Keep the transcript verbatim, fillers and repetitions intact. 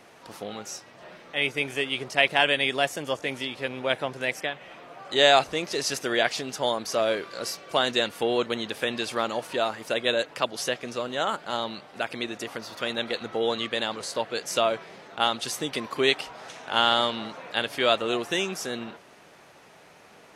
performance. Any things that you can take out of any lessons or things that you can work on for the next game? Yeah, I think it's just the reaction time. So playing down forward, when your defenders run off you, if they get a couple seconds on you, um, that can be the difference between them getting the ball and you being able to stop it. So um, just thinking quick um, and a few other little things. And